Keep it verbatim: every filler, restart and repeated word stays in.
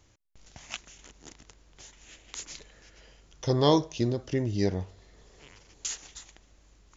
канал кинопремьера